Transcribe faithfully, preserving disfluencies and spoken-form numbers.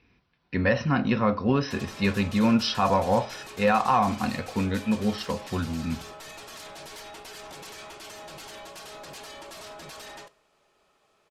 Gemessen an ihrer Größe ist die Region Chabarowsk eher arm an erkundeten Rohstoffvolumen.